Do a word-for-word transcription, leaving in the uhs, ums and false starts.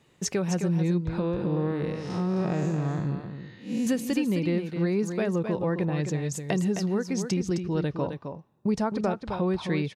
Francisco has a new poet. He's a city native raised by local organizers, and his work is deeply political. We talked about poetry